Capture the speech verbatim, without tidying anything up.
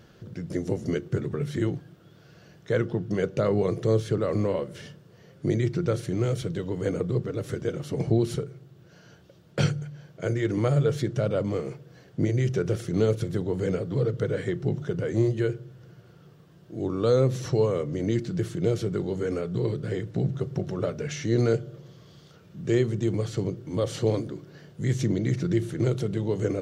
de Desenvolvimento pelo Brasil, quero cumprimentar o Anton Siluanov, ministro das Finanças e governador pela Federação Russa, a Nirmala Sitharaman, ministra das Finanças e governadora pela República da Índia, o Lan Fuan, ministro de Finanças e governador da República Popular da China, David Massondo, vice-ministro de Finanças e governador